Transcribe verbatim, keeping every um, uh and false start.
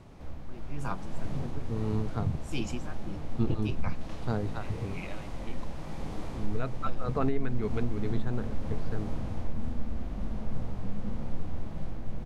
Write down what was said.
ที่สามซีซั่นอืมครับสี่ซีซั่นดีจริงนะใช่ใช่อะไรแล้วตอนนี้มันอยู่มันอยู่ในวิชั่นไหนเอ็กเซม